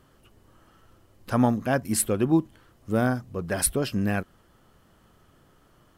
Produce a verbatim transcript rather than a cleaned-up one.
تمام قد ایستاده بود و با دستاش نر